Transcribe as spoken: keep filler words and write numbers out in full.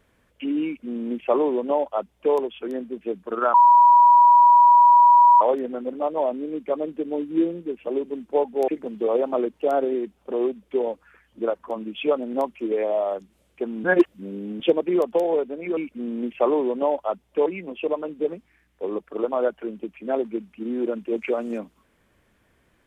Y mi saludo, ¿no?, a todos los oyentes del programa. Oye, mi hermano, anímicamente muy bien, de salud un poco, sí, con todavía malestar, eh, producto de las condiciones, ¿no?, que, uh, que se motiva a todos detenidos. Y mi saludo, ¿no?, a todos, y no solamente a mí, por los problemas gastrointestinales que adquirí durante ocho años